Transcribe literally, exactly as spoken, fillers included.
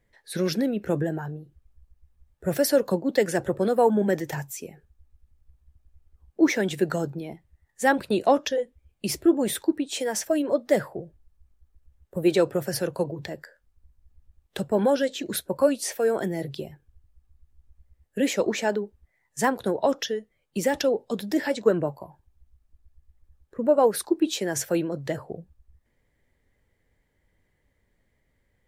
z różnymi problemami. Profesor Kogutek zaproponował mu medytację. Usiądź wygodnie, zamknij oczy i spróbuj skupić się na swoim oddechu, powiedział profesor Kogutek. To pomoże ci uspokoić swoją energię. Rysio usiadł, zamknął oczy i zaczął oddychać głęboko. Próbował skupić się na swoim oddechu.